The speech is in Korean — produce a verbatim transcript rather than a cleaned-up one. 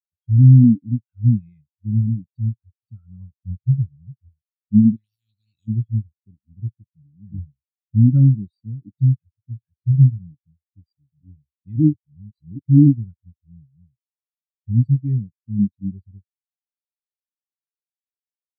저는 우리 당 내에 그동안의 입장을 바꾸지 않아왔던 태도가 국민들에게 앵고성을 만들었기 때문에 정당으로서 입장을 바꾸지 바꿔야 된다는 입장을 갖고 있습니다. 예. 예를 들어 저희 국민들 같은 경우는 전 세계의 어떤 정보들을